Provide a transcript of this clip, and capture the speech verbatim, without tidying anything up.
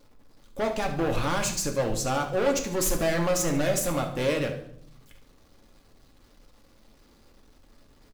qual que é a borracha que você vai usar, onde que você vai armazenar essa matéria.